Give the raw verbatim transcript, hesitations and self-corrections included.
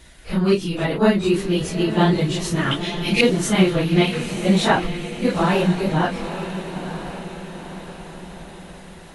Come with you, but it won't do for me to leave London just now, and goodness knows where you may finish up. Goodbye and good luck.